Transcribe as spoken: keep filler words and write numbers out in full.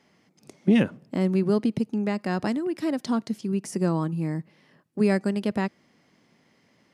Yeah. And we will be picking back up. I know we kind of talked a few weeks ago on here. We are going to get back